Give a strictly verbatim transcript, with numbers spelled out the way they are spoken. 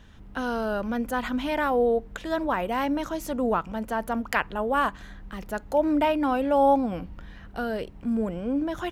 เอ่อมันจะทำให้เราเคลื่อนไหวได้ไม่ค่อยสะดวกมันจะจำกัดเราว่าอาจจะก้มได้น้อยลงเอ่อหมุนไม่ค่อย